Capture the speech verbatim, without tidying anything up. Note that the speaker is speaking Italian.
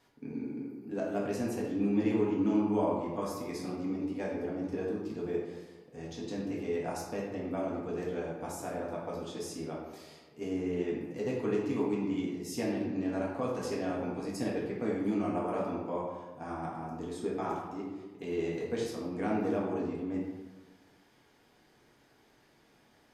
mh, la, la presenza di innumerevoli non luoghi, posti che sono dimenticati veramente da tutti, dove eh, c'è gente che aspetta invano di poter passare alla tappa successiva. E, ed è collettivo quindi sia nel, nella raccolta sia nella composizione, perché poi ognuno ha lavorato un po' a, a delle sue parti, e, e poi c'è stato un grande lavoro di rimettere